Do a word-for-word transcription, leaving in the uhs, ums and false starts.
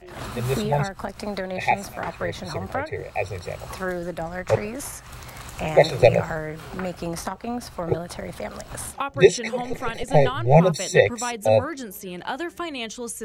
We are collecting donations for Operation Homefront as an example through the Dollar Trees. And we are making stockings for military families. Operation Homefront is a nonprofit that provides emergency and other financial assistance